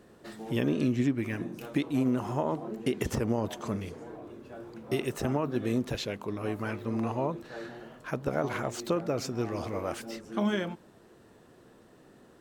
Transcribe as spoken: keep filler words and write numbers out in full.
یعنی اینجوری بگم به اینها اعتماد کنیم، اعتماد به این تشکل‌های مردم نهاد، حداقل هفتاد درصد راه را رفتیم.